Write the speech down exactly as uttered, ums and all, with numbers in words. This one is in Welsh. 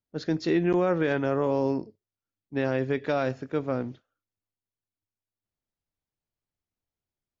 Oes gen ti unrhyw arian ar ôl neu ai fe gaeth y gyfan?